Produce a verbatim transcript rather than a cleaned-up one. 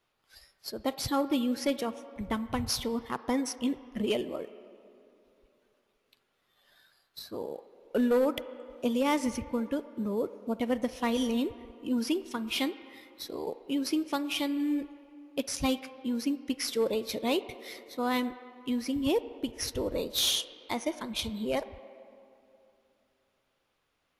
So that's how the usage of dump and store happens in real world. So load alias is equal to load whatever the file name using function. So using function, it's like using pig storage, right? So I'm using a pig storage as a function here.